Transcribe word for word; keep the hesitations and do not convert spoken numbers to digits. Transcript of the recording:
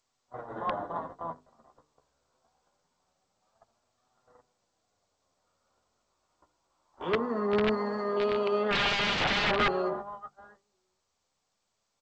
إني